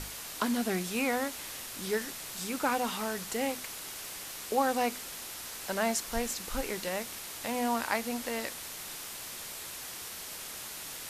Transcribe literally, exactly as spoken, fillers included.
another year, you're, you got a hard dick. Or, like, a nice place to put your dick. And, you know, I think that